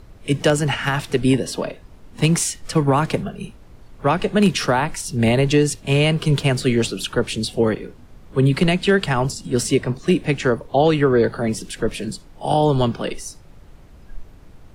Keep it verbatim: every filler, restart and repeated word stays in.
It doesn't have to be this way. Thanks to Rocket Money. Rocket Money tracks, manages, and can cancel your subscriptions for you. When you connect your accounts, you'll see a complete picture of all your recurring subscriptions all in one place.